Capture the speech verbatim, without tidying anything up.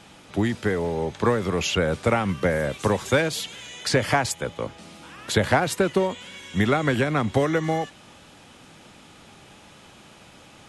που είπε ο πρόεδρος Τραμπ προχθές, ξεχάστε το. Ξεχάστε το, μιλάμε για έναν πόλεμο